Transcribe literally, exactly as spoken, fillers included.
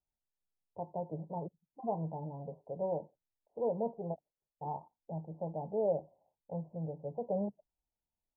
たったっていう、まあ、そばみたいなんですけど、すごいもちもちした焼きそばで美味しいんですよ。ちょっとに